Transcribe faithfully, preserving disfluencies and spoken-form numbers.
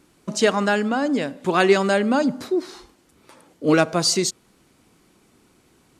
Entière en Allemagne, pour aller en Allemagne, pouf, on l'a passé